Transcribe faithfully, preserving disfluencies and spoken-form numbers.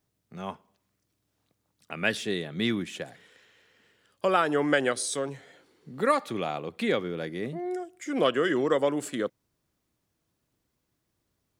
Na, hát meséljen, mi újság? A lányom mennyasszony. Gratulálok, ki a vőlegény? Nagyon jóra való fiatal.